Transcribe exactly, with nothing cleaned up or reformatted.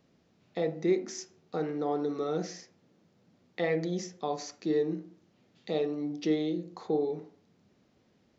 Addicts Anonymous Allies of Skin and J Co